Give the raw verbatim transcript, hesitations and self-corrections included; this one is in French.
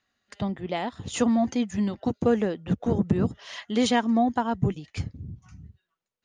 Rectangulaire, surmonté d'une coupole de courbure légèrement parabolique.